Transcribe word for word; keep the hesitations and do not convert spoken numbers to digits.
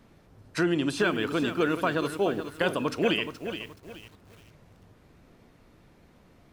至于你们县委和你个人犯下的错误该怎么处理，